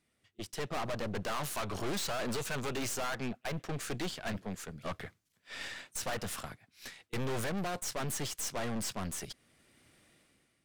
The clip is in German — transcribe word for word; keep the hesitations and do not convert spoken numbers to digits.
Ich tippe aber, der Bedarf war größer. Insofern würde ich sagen, ein Punkt für dich, ein Punkt für mich. Okay. Zweite Frage. Im November zweitausendzweiundzwanzig